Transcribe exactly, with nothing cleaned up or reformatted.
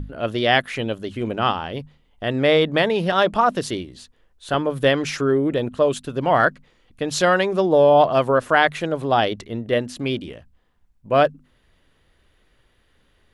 of the action of the human eye and made many hypotheses, some of them shrewd and close to the mark, concerning the law of refraction of light in dense media. But